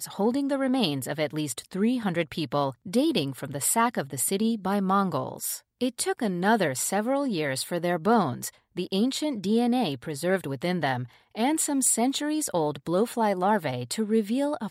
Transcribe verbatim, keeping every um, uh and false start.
holding the remains of at least three hundred people, dating from the sack of the city by Mongols. It took another several years for their bones, the ancient D N A preserved within them, and some centuries-old blowfly larvae to reveal a